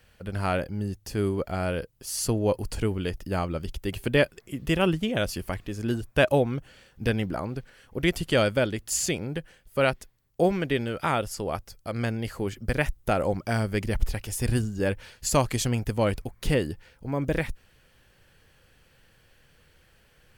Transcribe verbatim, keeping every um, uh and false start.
den här MeToo är så otroligt jävla viktig. För det, det raljeras ju faktiskt lite om den ibland. Och det tycker jag är väldigt synd. För att om det nu är så att människor berättar om övergrepp, trakasserier, saker som inte varit okej. Och man berättar